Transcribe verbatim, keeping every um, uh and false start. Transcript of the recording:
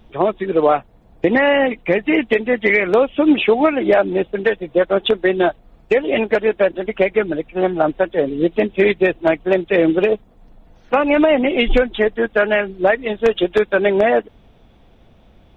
정식으로 근데 그게 된데 되게 로숨 쇼를 야 메신데 대도체 베나 될 인거리 때문에 개개 말클렘 남사테 이ten three days 나클렘 때 응그래 상에만 이션 제도 전에 라이브 인서 제도 전에